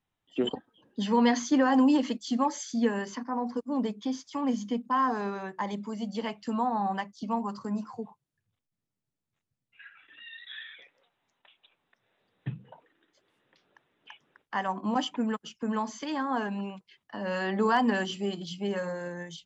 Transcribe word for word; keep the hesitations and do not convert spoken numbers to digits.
Je vous remercie, Lohan. Oui, effectivement, si euh, certains d'entre vous ont des questions, n'hésitez pas euh, à les poser directement en activant votre micro. Alors, moi, je peux me, je peux me lancer. Hein. Euh, Lohan, je vais, je vais, euh, je